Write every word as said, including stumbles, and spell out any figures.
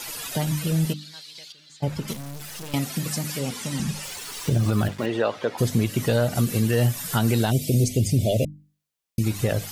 Da empfehlen wir immer wieder gegenseitig Klienten bzw. Klientinnen. Genau, weil manchmal ist ja auch der Kosmetiker am Ende angelangt und muss dann zum Haare umgekehrt.